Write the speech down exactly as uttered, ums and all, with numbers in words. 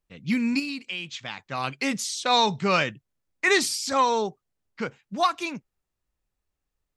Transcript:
You need H V A C, dog. It's so good. It is so good. Walking